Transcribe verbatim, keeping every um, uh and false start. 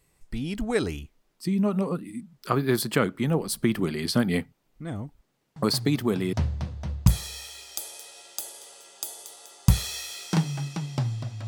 Speed Willie. Do you not know? Oh, it was a joke. But you know what Speed Willie is, don't you? No. Oh, Speed Willie.